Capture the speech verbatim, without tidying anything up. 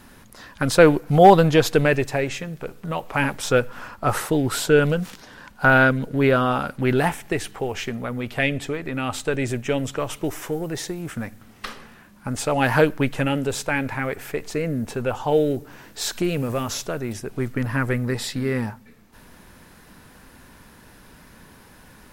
And so more than just a meditation, but not perhaps a, a full sermon, um, we are we left this portion when we came to it in our studies of John's Gospel for this evening. And so I hope we can understand how it fits into the whole scheme of our studies that we've been having this year.